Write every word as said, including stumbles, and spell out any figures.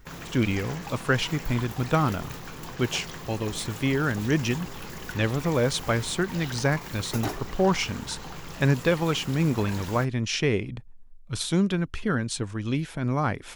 studio a freshly painted Madonna, which, although severe and rigid, nevertheless by a certain exactness in the proportions and a devilish mingling of light and shade, assumed an appearance of relief and life.